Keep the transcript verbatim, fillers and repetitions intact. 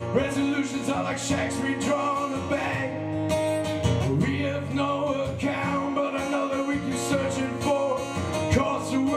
Resolutions are like checks we draw in the bank. We have no account, but I know that we keep searching for cause to work.